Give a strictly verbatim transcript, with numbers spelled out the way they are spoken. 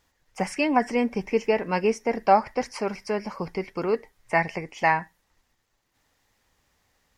Засгийн газрын тэтгэлгээр магистр, докторт суралцуулах хөтөлбөрүүд зарлагдлаа.